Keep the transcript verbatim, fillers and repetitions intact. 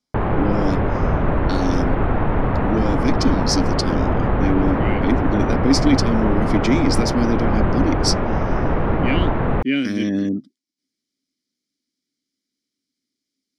were um, were victims of the Timor. They were they're basically Timor refugees. That's why they don't have bodies. Yeah, yeah. And